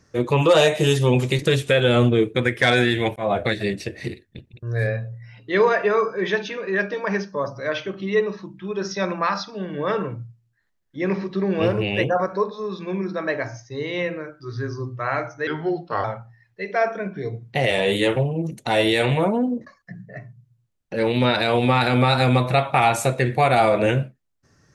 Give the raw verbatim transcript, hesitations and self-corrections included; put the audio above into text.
Quando é que eles vão? O que que estão esperando? Quando é que horas eles vão falar com a gente? É. Eu, eu, eu já tinha, eu já tenho uma resposta. Eu acho que eu queria no futuro, assim, ó, no máximo um ano, ia no futuro um ano, Uhum. pegava todos os números da Mega Sena, dos resultados, daí eu voltava. Daí tava tranquilo. É, aí é um, aí é uma, é uma, é uma, é uma, é uma trapaça temporal, né?